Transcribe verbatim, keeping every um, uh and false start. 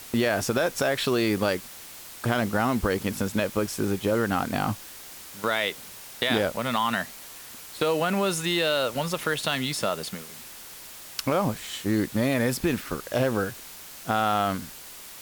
Yeah, so that's actually like kind of groundbreaking since Netflix is a juggernaut now. Right. Yeah, yeah. What an honor. So when was the uh, when was the first time you saw this movie? Oh shoot, man, it's been forever. Um,